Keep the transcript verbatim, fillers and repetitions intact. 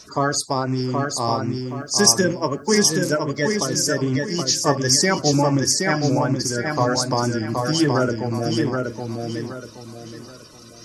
corresponding, corresponding um, system of equations that we get by setting each of the sample moments M one to their corresponding theoretical moment.